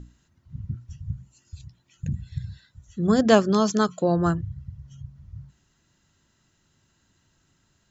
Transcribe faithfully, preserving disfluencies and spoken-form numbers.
Мы давно знакомы.